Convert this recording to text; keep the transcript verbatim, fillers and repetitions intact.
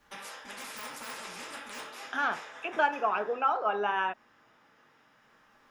À, cái tên gọi của nó, gọi là